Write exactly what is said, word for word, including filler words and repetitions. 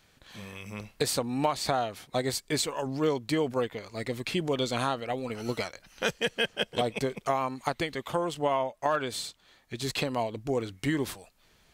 Mm-hmm. It's a must-have. Like it's it's a real deal breaker. Like if a keyboard doesn't have it, I won't even look at it. Like the um, I think the Kurzweil Artist, it just came out. The board is beautiful.